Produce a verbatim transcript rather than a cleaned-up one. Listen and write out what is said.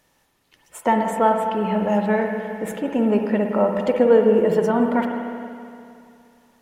Stanislavski, however, is scathingly critical, particularly of his own personal